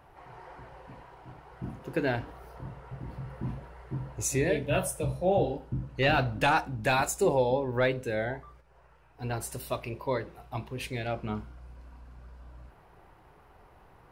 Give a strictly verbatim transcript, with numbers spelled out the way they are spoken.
Look at that. You see okay, it? That's the hole. Yeah, that that's the hole right there. And that's the fucking cord. I'm pushing it up now.